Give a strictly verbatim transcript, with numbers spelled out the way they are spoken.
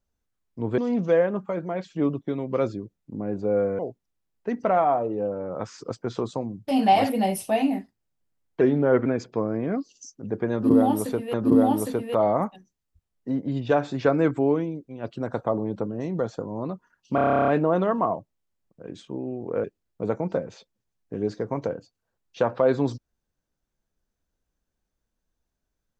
No, no inverno faz mais frio do que no Brasil, mas é, bom, tem praia, as, as pessoas são Tem mais. neve na Espanha? Tem neve na Espanha, dependendo do lugar onde Nossa, você, que dependendo do lugar onde Nossa, você que tá. delícia. E, e já, já nevou em, em- aqui na Catalunha também, em Barcelona, mas não é normal. É isso, é- mas acontece. Tem vezes que acontece. Já faz uns